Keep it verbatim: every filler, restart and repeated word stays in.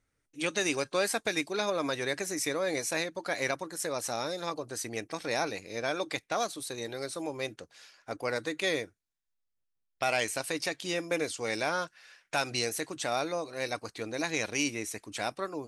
Yo te digo, todas esas películas o la mayoría que se hicieron en esas épocas era porque se basaban en los acontecimientos reales, era lo que estaba sucediendo en esos momentos. Acuérdate que para esa fecha aquí en Venezuela también se escuchaba lo- eh, la cuestión de las guerrillas y se escuchaba